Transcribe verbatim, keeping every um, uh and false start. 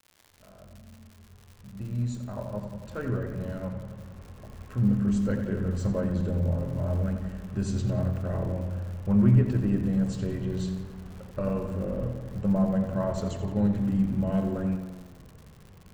These, I'll, I'll tell you right now, from the perspective of somebody who's done a lot of modeling, this is not a problem. When we get to the advanced stages of uh, the modeling process, we're going to be modeling